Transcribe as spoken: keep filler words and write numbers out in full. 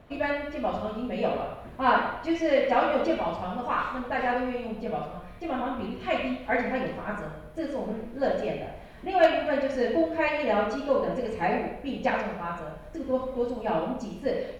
一般健保床已经没有了啊，就是假如没有健保床的话，那么大家都愿意用健保床，健保床比例太低，而且它有罚则，这是我们乐见的。另外一部分就是公开医疗机构的这个财务并加重罚则，这个多多重要。我们几次